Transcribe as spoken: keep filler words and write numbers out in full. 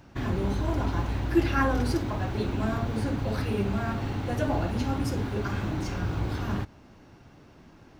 โลคอลเหรอคะคือทานเรารู้สึกปกติมากรู้สึกโอเคมากแล้วจะบอกว่าที่ชอบที่สุดคืออาหารเช้าค่ะ